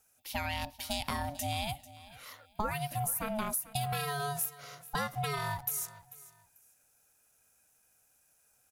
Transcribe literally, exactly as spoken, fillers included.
period P O D, or you can send us emails, love notes,